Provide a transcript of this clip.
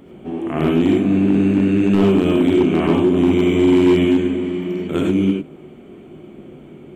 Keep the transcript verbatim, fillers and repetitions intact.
عن النبأ العظيم.